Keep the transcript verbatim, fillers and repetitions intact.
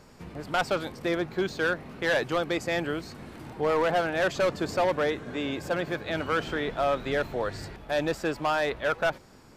This is Master Sergeant David Kuster here at Joint Base Andrews, where we're having an air show to celebrate the seventy-fifth anniversary of the Air Force. And this is my aircraft.